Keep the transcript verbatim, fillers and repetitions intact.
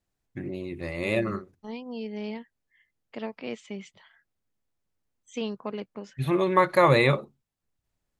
Ni idea. Mm, no hay ni idea. Creo que es esta. Cinco le puse. ¿Qué son los macabeos?